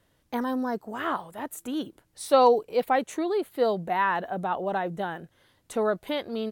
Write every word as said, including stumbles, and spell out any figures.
And I'm like, wow, that's deep. So if I truly feel bad about what I've done, to repent means